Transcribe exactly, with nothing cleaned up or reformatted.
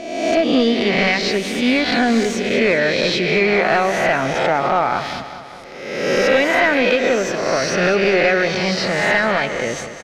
You can actually see your tongue's ear as you hear your L sounds drop off. It's going to sound ridiculous, of course, and nobody would ever intentionally sound like this.